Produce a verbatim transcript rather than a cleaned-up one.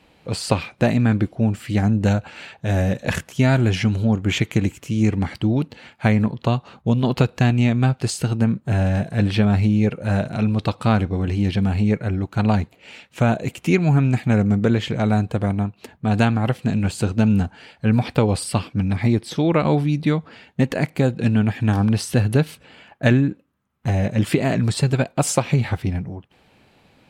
الصح دائما بيكون في عندها اه اختيار للجمهور بشكل كتير محدود. هاي نقطة. والنقطة الثانية ما بتستخدم اه الجماهير اه المتقاربة واللي هي جماهير اللوكالايك. فكتير مهم نحن لما نبلش الإعلان تبعنا ما دام عرفنا إنه استخدمنا المحتوى الصح من ناحية صورة أو فيديو نتأكد إنه نحن عم نستهدف الفئة المستهدفة الصحيحة فينا نقول.